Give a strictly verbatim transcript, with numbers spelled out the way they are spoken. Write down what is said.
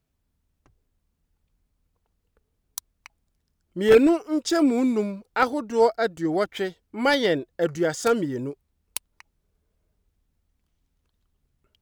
Mienu nkyɛmu num ahodoɔ aduɔwɔtwe ma yɛn aduasa mmienu.